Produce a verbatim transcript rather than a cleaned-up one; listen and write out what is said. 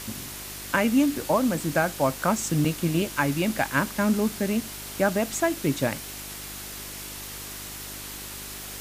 आई V M पे और मज़ेदार पॉडकास्ट सुनने के लिए आई वी एम का ऐप डाउनलोड करें या वेबसाइट पे जाएं।